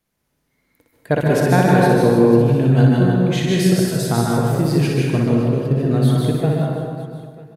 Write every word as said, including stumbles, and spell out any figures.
Kartais perkasi rungtynių metu išvis atsisako fiziškai kontaktuoti viena su kita.